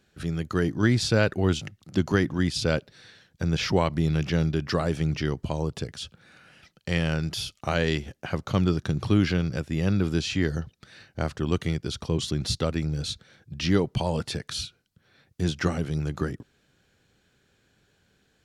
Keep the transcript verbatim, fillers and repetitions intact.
Driving the Great Reset, or is the Great Reset and the Schwabian agenda driving geopolitics? And I have come to the conclusion at the end of this year, after looking at this closely and studying this, geopolitics is driving the Great